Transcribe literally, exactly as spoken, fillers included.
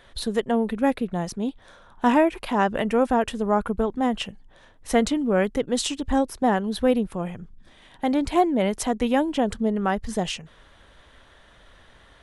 so that no one could recognize me, I hired a cab and drove out to the Rockerbilt mansion, sent in word that Mister de Pelt's man was waiting for him, and in ten minutes had the young gentleman in my possession.